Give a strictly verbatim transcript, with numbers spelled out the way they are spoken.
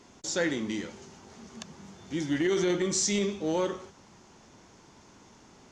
outside India. These videos have been seen over